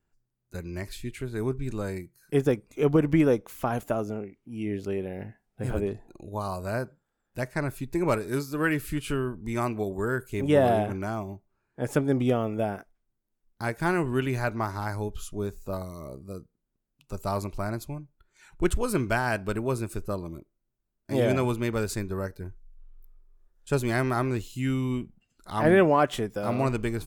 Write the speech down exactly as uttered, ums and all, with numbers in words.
the next futurist, it would be like it's like it would be like five thousand years later. Like yeah, how they, wow, that that kind of you think about it, it was already future beyond what we're capable yeah. of even now, and something beyond that. I kind of really had my high hopes with uh, the the Thousand Planets one, which wasn't bad, but it wasn't Fifth Element, and yeah. even though it was made by the same director. Trust me, I'm I'm the huge. I'm, I didn't watch it though. I'm one of the biggest